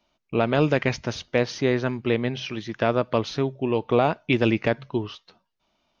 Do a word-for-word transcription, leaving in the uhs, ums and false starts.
La mel d'aquesta espècie és àmpliament sol·licitada pel seu color clar i delicat gust.